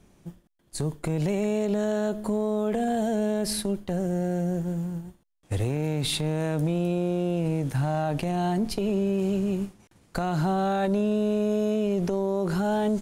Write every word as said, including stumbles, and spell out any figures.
चुकलेलं code suit रेशमी धाग्यांची कहाणी दोघांची